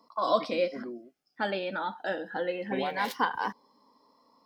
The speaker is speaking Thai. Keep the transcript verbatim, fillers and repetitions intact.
อ๋อโอเคทะเลเนาะเออทะเลทะเลหน้าผา